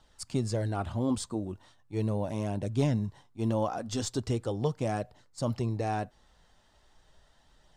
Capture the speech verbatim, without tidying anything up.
kids are not homeschooled, you know, and again, you know, just to take a look at something that